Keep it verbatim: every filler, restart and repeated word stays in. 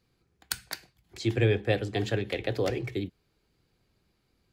Si preme per sganciare il caricatore, incredibile.